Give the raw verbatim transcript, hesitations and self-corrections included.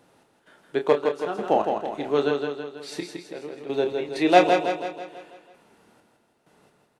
Because at some point, it was a six, it was an inch eleven.